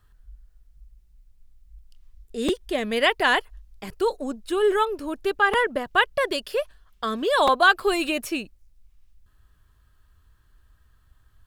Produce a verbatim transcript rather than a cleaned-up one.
এই ক্যামেরাটার এত উজ্জ্বল রং ধরতে পারার ব্যাপারটা দেখে আমি অবাক হয়ে গেছি!